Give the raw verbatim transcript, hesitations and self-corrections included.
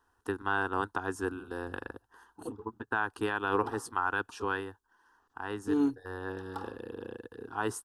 ما لو انت عايز ال- الخروج بتاعك يعلى روح اسمع راب شوية. عايز ال... امم. آه، عايز